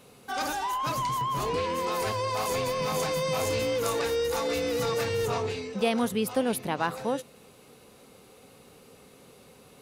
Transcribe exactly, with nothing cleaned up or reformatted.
Ya hemos visto los trabajos